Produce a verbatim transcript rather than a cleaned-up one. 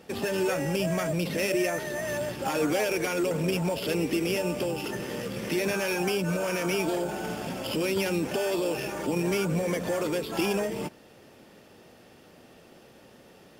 En las mismas miserias, albergan los mismos sentimientos, tienen el mismo enemigo, sueñan todos un mismo mejor destino.